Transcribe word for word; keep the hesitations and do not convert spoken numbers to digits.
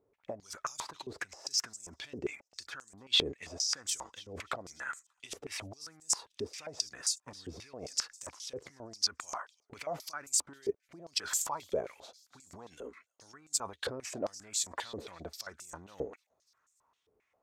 And with obstacles consistently impending, determination is essential in overcoming them. It's this willingness, decisiveness, and resilience that sets Marines apart. With our fighting spirit, we don't just fight battles, we win them. Marines are the constant our nation counts on to fight the unknown.